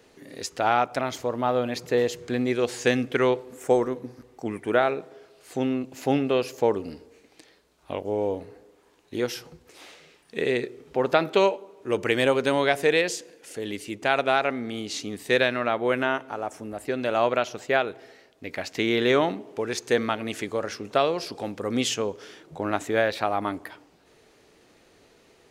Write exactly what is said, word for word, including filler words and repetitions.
está transformado en este espléndido centro forum cultural Fundos Forum, algo lioso. Eh, por tanto, lo primero que tengo que hacer es felicitar, dar mi sincera enhorabuena a la Fundación de la Obra Social de Castilla y León por este magnífico resultado, su compromiso con la ciudad de Salamanca.